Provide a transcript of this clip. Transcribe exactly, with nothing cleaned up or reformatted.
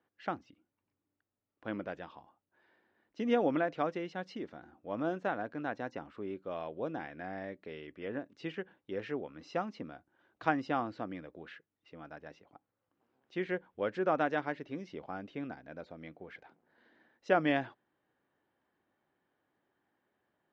上集。朋友们大家好，今天我们来调节一下气氛，我们再来跟大家讲述一个我奶奶给别人，其实也是我们乡亲们看相算命的故事，希望大家喜欢。其实我知道大家还是挺喜欢听奶奶的算命故事的。下面